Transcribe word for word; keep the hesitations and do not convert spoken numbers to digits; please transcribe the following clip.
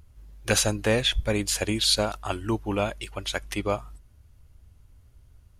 Descendeix per inserir-se en l'úvula i quan s'activa.